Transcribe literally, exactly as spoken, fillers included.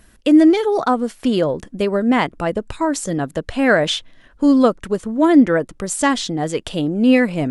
In the middle of a field, they were met by the parson of the parish, who looked with wonder at the procession as it came near him.